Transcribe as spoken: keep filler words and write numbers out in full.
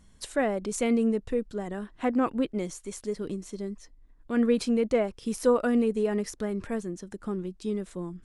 Fred, descending the poop ladder, had not witnessed this little incident. On reaching the deck, he saw only the unexplained presence of the convict uniform.